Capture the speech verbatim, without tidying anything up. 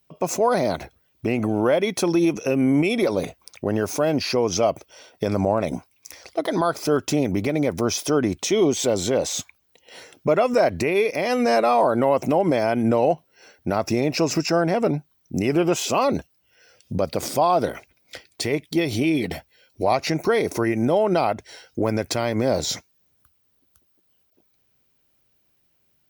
beforehand, being ready to leave immediately when your friend shows up in the morning. Look at Mark thirteen, beginning at verse thirty-two, says this, "But of that day and that hour knoweth no man, no, not the angels which are in heaven, neither the Son, but the Father. Take ye heed, watch and pray, for ye know not when the time is."